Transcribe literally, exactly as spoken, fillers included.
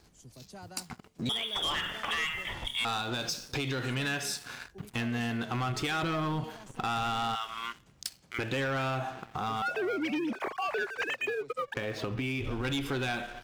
Uh, that's Pedro Jimenez, and then Amontillado, um, Madera. Uh, okay, so be ready for that